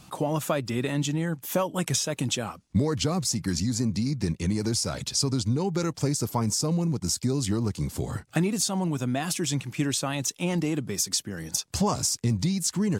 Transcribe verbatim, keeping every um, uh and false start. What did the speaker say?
qualified data engineer felt like a second job. More job seekers use Indeed than any other site, so there's no better place to find someone with the skills you're looking for. I needed someone with a master's in computer science and database experience. Plus, Indeed Screener